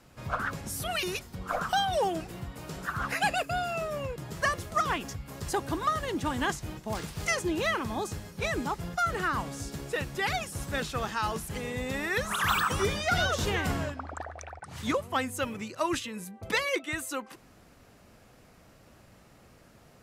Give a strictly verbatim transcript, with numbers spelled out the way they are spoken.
Sweet home! That's right! So come on and join us for Disney Animals in the Funhouse! Today's special house is the ocean! You'll find some of the ocean's biggest surprises.